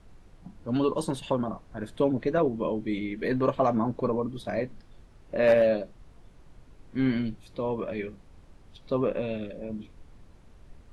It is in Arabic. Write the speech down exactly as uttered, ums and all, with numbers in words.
هم دول اصلا صحاب الملعب، عرفتهم وكده، وبقوا بي- بقيت بروح العب معاهم كوره برضو ساعات. آه. م- م، في الطوابق، ايوه. في الطوابق. آه.